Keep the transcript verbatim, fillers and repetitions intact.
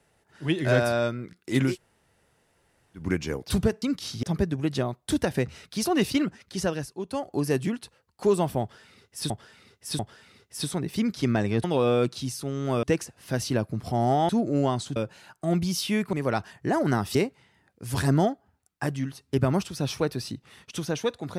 Oui, exact. Euh, et le... Et... de boulettes géantes. Tempête qui... Tempête de boulettes géantes, tout à fait. Qui sont des films qui s'adressent autant aux adultes qu'aux enfants. Ce sont... Ce sont... Ce sont des films qui, malgré tout, euh, qui sont euh, textes faciles à comprendre, tout, ou un sous euh, ambitieux. Mais voilà, là, on a un film vraiment adulte. Et ben moi, je trouve ça chouette aussi. Je trouve ça chouette qu'on prenne